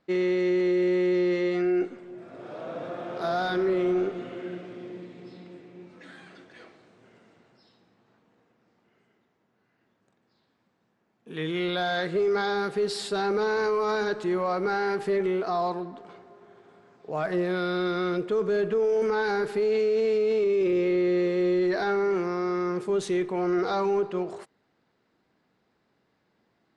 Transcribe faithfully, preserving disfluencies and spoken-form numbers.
آمين. لله ما في السماوات وما في الأرض وإن تبدوا ما في أنفسكم أو تخفوا